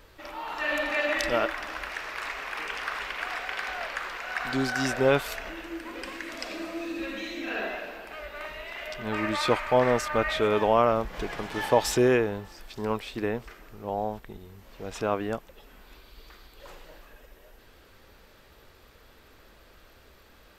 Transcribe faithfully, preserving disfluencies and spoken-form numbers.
Ouais. douze dix-neuf. On a voulu surprendre hein, ce match euh, droit là, peut-être un peu forcé, ça finit dans le filet. Laurent qui, qui va servir.